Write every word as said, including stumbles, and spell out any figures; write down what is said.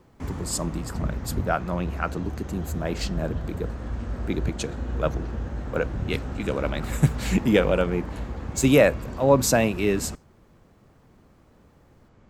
with some of these clients without knowing how to look at the information at a bigger bigger picture level. Whatever. Yeah, you get what I mean. You get what I mean. So yeah, all I'm saying is